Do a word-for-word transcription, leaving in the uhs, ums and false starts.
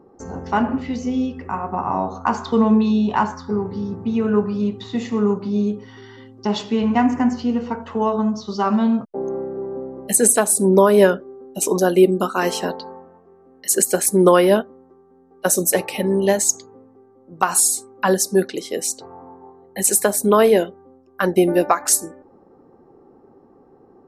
Quantenphysik, aber auch Astronomie, Astrologie, Biologie, Psychologie. Da spielen ganz, ganz viele Faktoren zusammen. Es ist das Neue, das unser Leben bereichert. Es ist das Neue, das uns erkennen lässt, was alles möglich ist. Es ist das Neue, an dem wir wachsen.